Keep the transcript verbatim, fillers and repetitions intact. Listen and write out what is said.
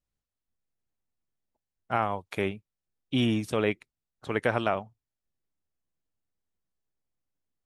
Ah, ok. ¿Y sobre, sobre qué has hablado?